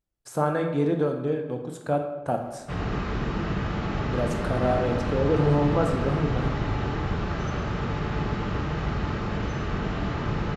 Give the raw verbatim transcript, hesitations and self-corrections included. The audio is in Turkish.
Efsane geri döndü. dokuz kat tat. Biraz karara etki olur mu olmaz mı?